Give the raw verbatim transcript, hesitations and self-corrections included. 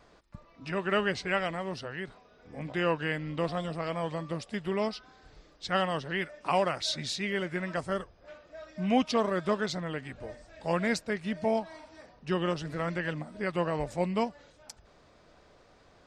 Yo creo que se ha ganado seguir. Un tío que en dos años ha ganado tantos títulos, se ha ganado seguir. Ahora, si sigue, le tienen que hacer muchos retoques en el equipo. Con este equipo, yo creo sinceramente que el Madrid ha tocado fondo.